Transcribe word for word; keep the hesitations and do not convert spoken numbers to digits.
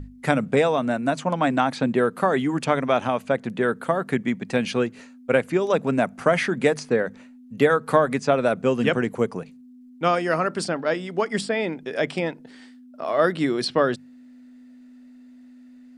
kind of bail on that. And that's one of my knocks on Derek Carr. You were talking about how effective Derek Carr could be potentially, but I feel like when that pressure gets there, Derek Carr gets out of that building yep. pretty quickly. No, you're one hundred percent right. What you're saying, I can't argue as far as